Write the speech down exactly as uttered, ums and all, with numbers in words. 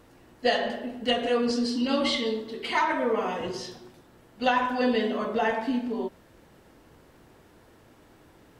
that, that there was this notion to categorize black women or black people